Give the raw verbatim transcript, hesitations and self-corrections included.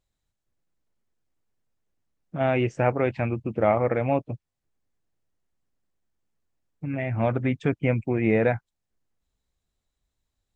Ah, y estás aprovechando tu trabajo remoto. Mejor dicho, quien pudiera.